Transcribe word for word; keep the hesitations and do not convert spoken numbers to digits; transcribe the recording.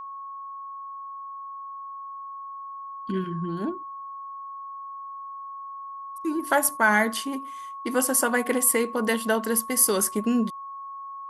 Uhum. Sim, faz parte. E você só vai crescer e poder ajudar outras pessoas que um